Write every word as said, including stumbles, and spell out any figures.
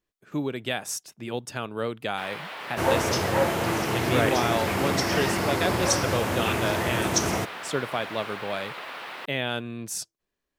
who would have guessed the Old Town Road guy had listened. And meanwhile, right. once Chris, like I've listened to both Donda and Certified Lover Boy, and